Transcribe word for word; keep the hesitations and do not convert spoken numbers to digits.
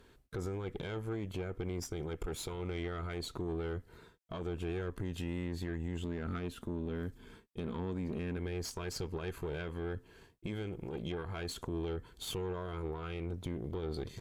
Because in like every Japanese thing, like Persona, you're a high schooler. Other J R P Gs, you're usually a high schooler. In all these anime, slice of life, whatever, even like you're a high schooler. Sword Art Online, dude, what is it?